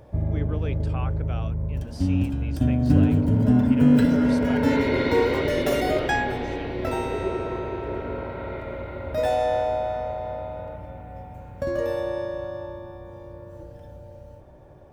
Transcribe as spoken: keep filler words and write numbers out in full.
we really talk about in the scene these things like, you know, introspection,